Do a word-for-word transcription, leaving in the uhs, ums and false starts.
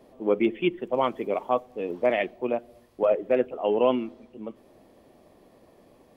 وبيفيد في طبعا في جراحات زرع الكلى وازاله الاورام.